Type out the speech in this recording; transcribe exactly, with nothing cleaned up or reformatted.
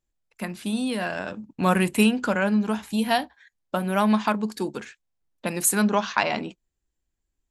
كان في آه، مرتين قررنا نروح فيها بانوراما حرب اكتوبر. كان نفسنا نروحها يعني.